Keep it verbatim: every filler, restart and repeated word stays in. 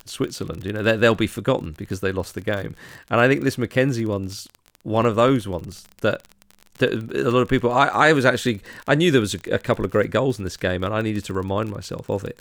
Switzerland. You know, they'll be forgotten because they lost the game. And I think this Mackenzie one's one of those ones that, that a lot of people... I, I was actually... I knew there was a, a couple of great goals in this game, and I needed to remind myself of it.